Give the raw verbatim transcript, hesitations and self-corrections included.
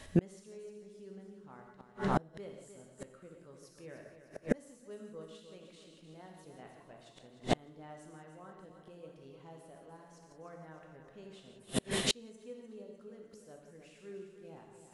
Mysteries of the Human Heart, Abyss of the Critical Spirit. Missus Wimbush thinks she can answer that question, and as my want of gaiety has at last worn out her patience, she has given me a glimpse of her shrewd guess.